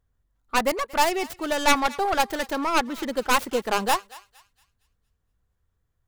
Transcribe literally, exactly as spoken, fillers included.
அதென்ன private school எல்லாம் மட்டும் லட்ச லட்சமா அட்மிஷனுக்கு காசு கேக்குறாங்க?